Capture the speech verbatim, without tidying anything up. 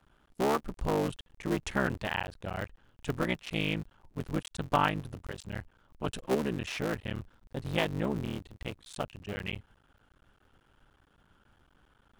Thor proposed to return to Asgard to bring a chain with which to bind the prisoner, but Odin assured him that he had no need to take such a journey.